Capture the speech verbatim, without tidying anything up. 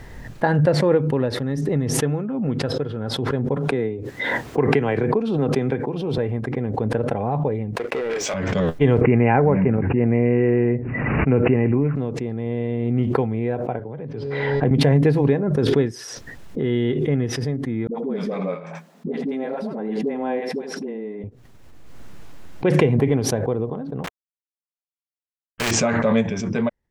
tanta sobrepoblación en este mundo, muchas personas sufren porque, porque no hay recursos, no tienen recursos, hay gente que no encuentra trabajo, hay gente que, que no tiene agua, que no tiene, no tiene luz, no tiene ni comida para comer, entonces hay mucha gente sufriendo, entonces pues eh, en ese sentido pues, él tiene razón, y el tema es pues que, pues que hay gente que no está de acuerdo con eso, ¿no? Exactamente, ese tema